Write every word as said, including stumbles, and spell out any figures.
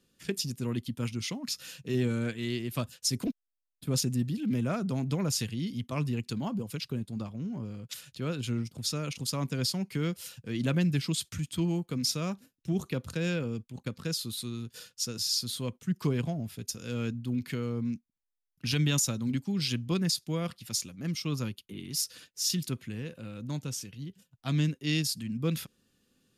En fait, il était dans l'équipage de Shanks et euh, et enfin c'est con. Tu vois, c'est débile, mais là, dans, dans la série, il parle directement. Ah ben en fait, je connais ton daron. Euh, tu vois, je, je trouve ça, je trouve ça intéressant que euh, il amène des choses plutôt comme ça pour qu'après, euh, pour qu'après, ce, ce, ça, ce soit plus cohérent en fait. Euh, donc euh, j'aime bien ça. Donc du coup, j'ai bon espoir qu'il fasse la même chose avec Ace, s'il te plaît, euh, dans ta série. Amène Ace d'une bonne façon.